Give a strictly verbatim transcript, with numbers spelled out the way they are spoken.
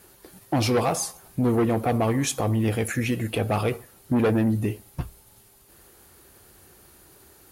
Enjolras, ne voyant pas Marius parmi les réfugiés du cabaret, eut la même idée.